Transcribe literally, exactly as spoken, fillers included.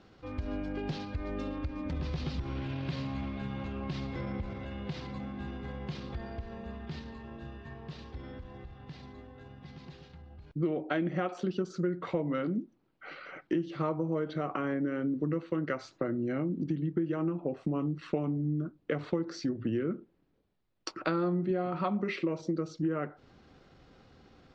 So, ein herzliches Willkommen. Ich habe heute einen wundervollen Gast bei mir, die liebe Jana Hoffmann von Erfolgsjuwel. Ähm, wir haben beschlossen, dass wir